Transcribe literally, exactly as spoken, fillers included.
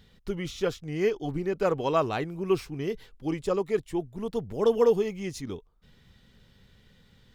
আত্মবিশ্বাস নিয়ে অভিনেতার বলা লাইনগুলো শুনে পরিচালকের চোখগুলো তো বড় বড় হয়ে গিয়েছিল।